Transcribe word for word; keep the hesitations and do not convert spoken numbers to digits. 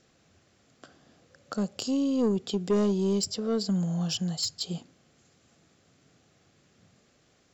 какие у тебя есть возможности